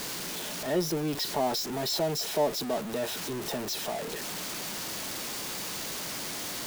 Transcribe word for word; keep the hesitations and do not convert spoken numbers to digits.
As the weeks passed, my son's thoughts about death intensified.